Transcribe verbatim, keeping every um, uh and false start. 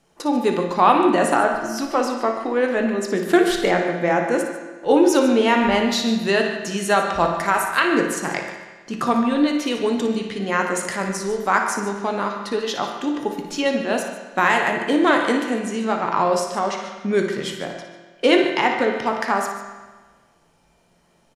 wir bekommen. Deshalb super, super cool, wenn du uns mit fünf Sternen bewertest. Umso mehr Menschen wird dieser Podcast angezeigt. Die Community rund um die Pinatas kann so wachsen, wovon natürlich auch du profitieren wirst, weil ein immer intensiverer Austausch möglich wird. Im Apple Podcast